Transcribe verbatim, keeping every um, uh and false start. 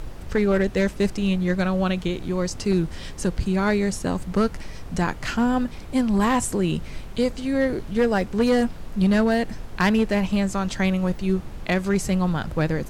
pre-ordered their fifty, and you're going to want to get yours too. So P R yourself book dot com. And lastly, if you're you're like, Leah, you know what, I need that hands-on training with you every single month, whether it's